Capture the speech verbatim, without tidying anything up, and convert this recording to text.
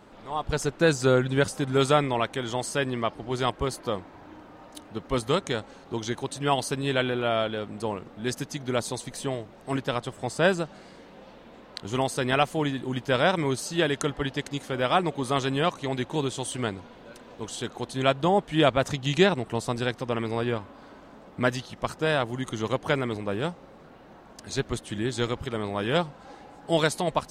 Non, après cette thèse, l'université de Lausanne dans laquelle j'enseigne m'a proposé un poste de postdoc. Donc j'ai continué à enseigner la, la, la, dans l'esthétique de la science-fiction en littérature française. Je l'enseigne à la fois au littéraire, mais aussi à l'école polytechnique fédérale, donc aux ingénieurs qui ont des cours de sciences humaines. Donc j'ai continué là-dedans. Puis à Patrick Guiguer, donc l'ancien directeur de la Maison d'Ailleurs, m'a dit qu'il partait, a voulu que je reprenne la Maison d'Ailleurs. J'ai postulé, j'ai repris la Maison d'Ailleurs, en restant en partie